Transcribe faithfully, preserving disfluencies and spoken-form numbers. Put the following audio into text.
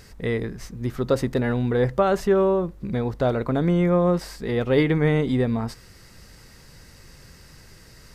Eh, disfruto así tener un breve espacio, me gusta hablar con amigos, eh, reírme y demás.